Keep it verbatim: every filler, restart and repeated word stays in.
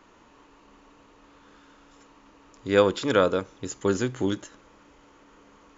я очень рада используй пульт